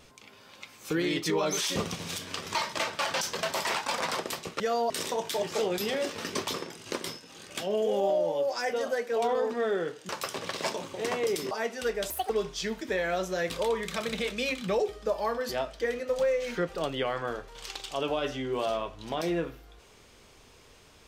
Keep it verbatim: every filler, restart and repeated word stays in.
Three, two, one, shoot! Yo! You still in here? Oh! I did like a armor! Little, hey! I did like a little juke there. I was like, oh, you're coming to hit me? Nope! The armor's yep. getting in the way. Tripped on the armor. Otherwise, you uh, might have